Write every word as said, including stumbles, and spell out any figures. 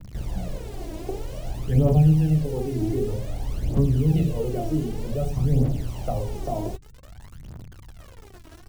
有没有发现现在中国第五页的，从里面点头的表示你比较常用的找找